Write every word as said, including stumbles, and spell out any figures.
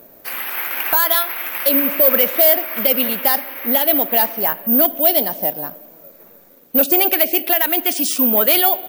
para empobrecer, debilitar la democracia. No pueden hacerla. Nos tienen que decir claramente si su modelo